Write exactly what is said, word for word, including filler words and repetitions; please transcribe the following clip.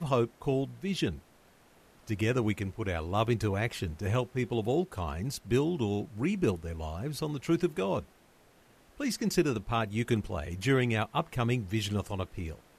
hope called Vision. Together we can put our love into action to help people of all kinds build or rebuild their lives on the truth of God. Please consider the part you can play during our upcoming Vision-a-thon appeal.